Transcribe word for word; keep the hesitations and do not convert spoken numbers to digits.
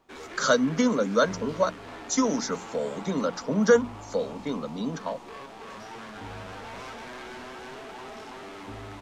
肯定了袁崇焕，就是否定了崇祯，否定了明朝。